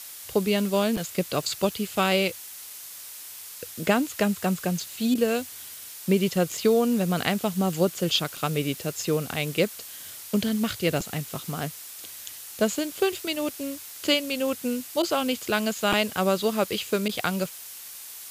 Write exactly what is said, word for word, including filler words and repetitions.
probieren wollen. Es gibt auf Spotify ganz, ganz, ganz, ganz viele Meditationen, wenn man einfach mal Wurzelchakra-Meditation eingibt. Und dann macht ihr das einfach mal. Das sind fünf Minuten, zehn Minuten, muss auch nichts Langes sein, aber so habe ich für mich angefangen,